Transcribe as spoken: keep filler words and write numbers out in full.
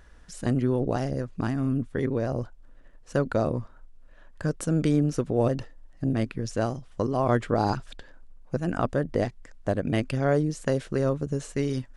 send you away of my own free will. So go, cut some beams of wood, and make yourself a large raft with an upper deck that it may carry you safely over the sea.